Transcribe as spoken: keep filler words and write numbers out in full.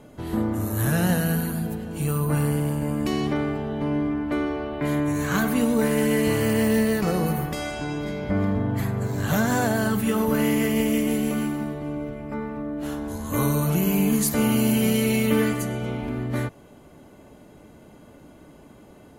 Have your way. Have your way, Lord. Have your way. Holy Spirit.